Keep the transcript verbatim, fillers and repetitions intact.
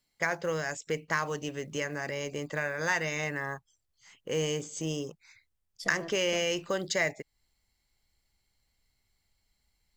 Che altro aspettavo di, ve- di andare, di entrare all'arena. Eh, sì, anche certo. i concerti.